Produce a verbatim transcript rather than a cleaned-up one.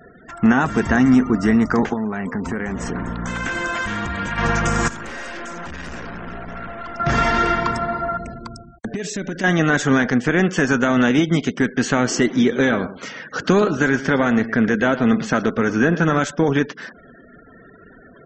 на пытанні удзельнікаў онлайн-канферэнцыі. Першае пытанне нашай онлайн-канферэнцыі задаў наведнік, які адпісаўся І Л. Хто з зарэгістраваных кандыдатаў на пасаду прэзідэнта, на ваш погляд,